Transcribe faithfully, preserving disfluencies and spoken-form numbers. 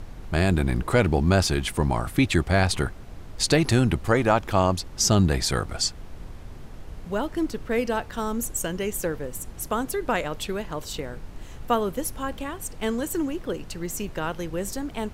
and an incredible message from our feature pastor. Stay tuned to Pray dot com's Sunday service. Welcome to Pray dot com's Sunday service, sponsored by Altrua HealthShare. Follow this podcast and listen weekly to receive godly wisdom and